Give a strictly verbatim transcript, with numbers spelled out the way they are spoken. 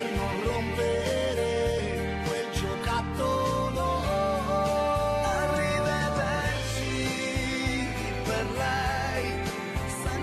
Non rompere quel giocattolo. Arrivederci per lei.